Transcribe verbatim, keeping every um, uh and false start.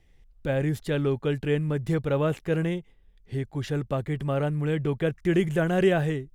पॅरिसच्या लोकल ट्रेनमध्ये प्रवास करणे हे कुशल पाकीटमारांमुळे डोक्यात तिडीक जाणारे आहे.